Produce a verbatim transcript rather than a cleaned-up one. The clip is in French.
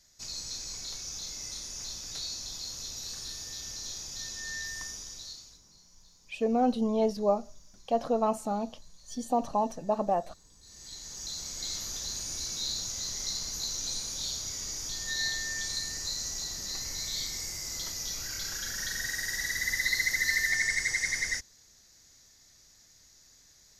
Chemin du Niaisois, quatre-vingt-cinq, six cent trente Barbâtre.